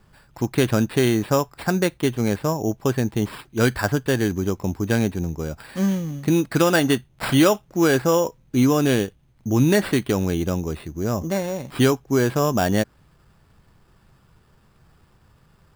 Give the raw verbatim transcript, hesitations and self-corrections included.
국회 전체에서 삼백 개 중에서 오 퍼센트인 십오 자리를 무조건 보장해 주는 거예요. 음. 그, 그러나 이제 지역구에서 의원을 못 냈을 경우에 이런 것이고요. 네. 지역구에서 만약